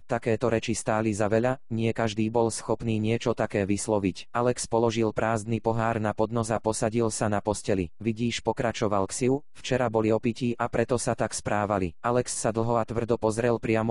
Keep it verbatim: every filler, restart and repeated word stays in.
Takéto reči stáli za veľa, nie každý bol schopný niečo také vysloviť. Alex položil prázdny pohár na podnos a posadil sa na posteli. Vidíš, pokračoval Xiu, včera boli opití a preto sa tak správali. Alex sa dlho a tvrdo pozrel priamo